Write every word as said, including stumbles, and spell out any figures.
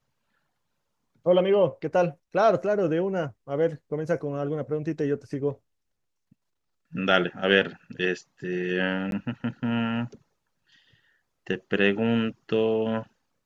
Hola amigo, ¿qué tal? Claro, claro, de una. A ver, comienza con alguna preguntita y yo te sigo. Dale, a ver, este, te pregunto,